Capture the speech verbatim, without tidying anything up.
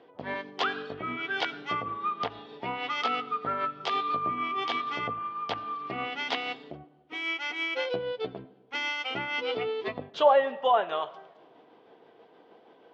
So ayun po ano,